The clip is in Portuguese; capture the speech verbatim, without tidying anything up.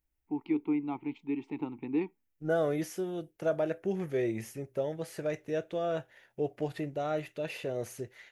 porque eu tô indo na frente deles tentando vender? Não, isso trabalha por vez. Então você vai ter a tua oportunidade, tua chance.